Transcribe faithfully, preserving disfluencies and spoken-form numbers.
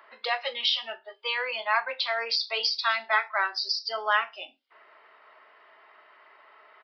The definition of the theory in arbitrary space-time backgrounds is still lacking.